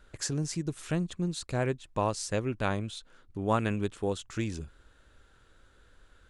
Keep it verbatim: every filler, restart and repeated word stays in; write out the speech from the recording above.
Excellency, the Frenchman's carriage passed several times, the one in which was Teresa.